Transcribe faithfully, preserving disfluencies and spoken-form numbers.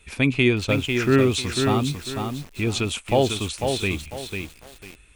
You think he is as true as the sun, he is as false as the sea.